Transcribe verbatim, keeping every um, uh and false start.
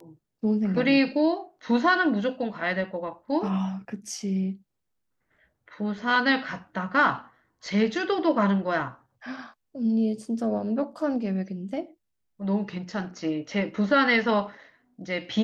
좋은 생각이야. 그리고 부산은 무조건 가야 될 것 같고, 아, 그치. 부산을 갔다가 제주도도 가는 거야. 언니, 진짜 완벽한 계획인데? 너무 괜찮지. 제 부산에서 이제 비